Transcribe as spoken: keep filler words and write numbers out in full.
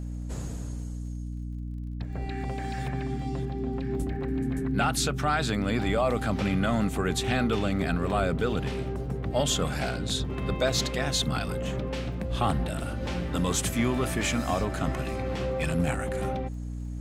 Not surprisingly, the auto company known for its handling and reliability also has the best gas mileage. Honda, the most fuel-efficient auto company in America.